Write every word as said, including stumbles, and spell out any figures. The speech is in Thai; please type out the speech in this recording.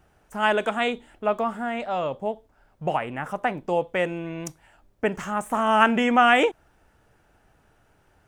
ใช่แล้วก็ให้แล้วก็ให้เออพวกบ่อยนะเขาแต่งตัวเป็นเป็นทาซานดีไหม